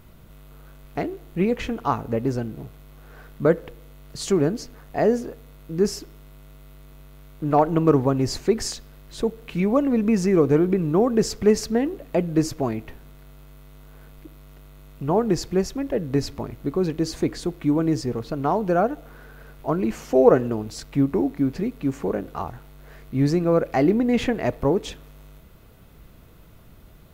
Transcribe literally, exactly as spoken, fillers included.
and reaction R, that is unknown. But students, as this node number one is fixed, so Q one will be zero. There will be no displacement at this point. No displacement at this point because it is fixed. So Q one is zero. So now there are only four unknowns: Q two, Q three, Q four and R. Using our elimination approach,